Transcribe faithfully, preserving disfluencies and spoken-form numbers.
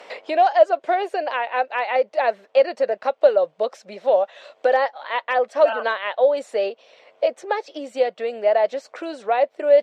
You know, as a person, I, I, I, I've edited a couple of books before, but I, I, I'll tell yeah. you now, I always say, it's much easier doing that. I just cruise right through it,